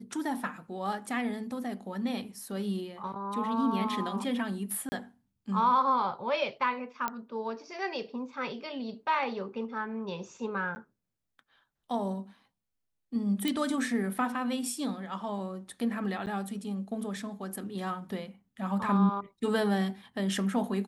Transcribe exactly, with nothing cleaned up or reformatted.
住在法国，家人都在国内，所以就是一年只能哦见上一次。嗯。哦，我也大概差不多。就是那你平常一个礼拜有跟他们联系吗？哦，嗯，最多就是发发微信，然后跟他们聊聊最近工作生活怎么样，对，然后他们哦就问问，嗯，什么时候回